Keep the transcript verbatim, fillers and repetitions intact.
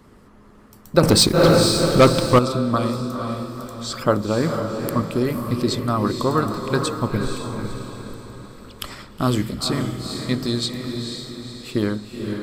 Dataset. That was in my hard drive. Okay, it is now recovered. Let's open it. As you can see, it is here.